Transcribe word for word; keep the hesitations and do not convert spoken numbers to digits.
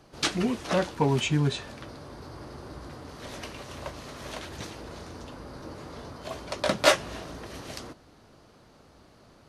Вот так получилось.